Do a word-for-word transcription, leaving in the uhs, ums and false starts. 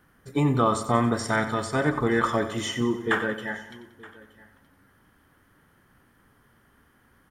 این داستان به سرتاسر کره خاکی شیوع پیدا کرد.